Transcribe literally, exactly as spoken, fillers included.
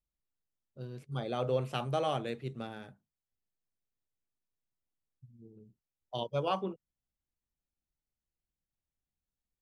เออสมัยเราโดนซ้ำตลอดเลยผิดมาอืมอ๋อแปลว่าคุณ